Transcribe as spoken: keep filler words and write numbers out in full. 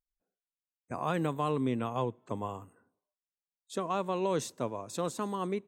ja aina valmiina auttamaan. Se on aivan loistavaa. Se on sama